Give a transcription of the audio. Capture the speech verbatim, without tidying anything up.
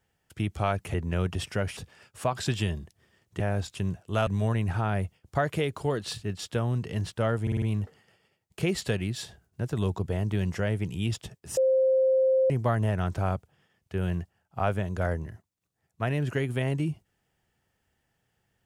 Peapod Cadno Destruct Foxygen, Dastion Loud Morning High, Parquet Courts did Stoned and Starving, Case Studies, another local band doing Driving East, Barnett on top doing Avant Gardener. My name is Greg Vandy.